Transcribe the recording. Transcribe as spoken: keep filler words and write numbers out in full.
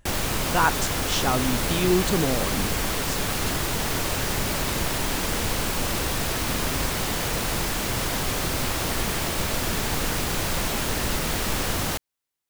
That shall you feel to morn.